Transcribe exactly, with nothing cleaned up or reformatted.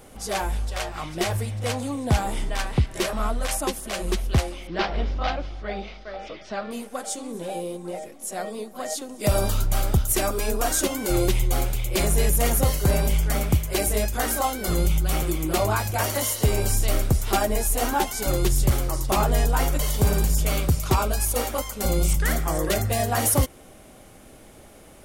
Ja, I'm everything you not. Damn, I look so flame. Nothing for the free. So tell me what you need, nigga. Tell me what you yo. Tell me what you need. Is it so green? Is it personally? You know I got the sticks. Hundreds in my jeans. I'm ballin' like the Kings. Call it super clean. I'm rippin' like some.